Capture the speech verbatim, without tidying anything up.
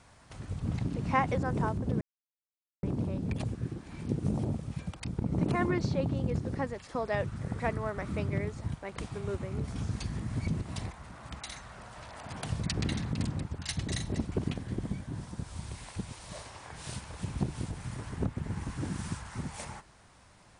The cat is on top of the rain tank. The camera is shaking is because it's pulled out. I'm trying to warm my fingers by keep them moving.